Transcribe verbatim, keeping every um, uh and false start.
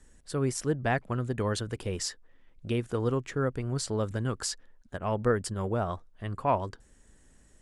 So he slid back one of the doors of the case, gave the little chirruping whistle of the Knooks that all birds know well, and called.